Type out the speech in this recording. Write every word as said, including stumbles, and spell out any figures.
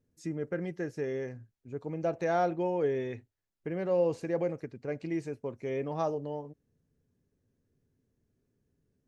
Si me permites eh, recomendarte algo, eh, primero sería bueno que te tranquilices porque enojado no,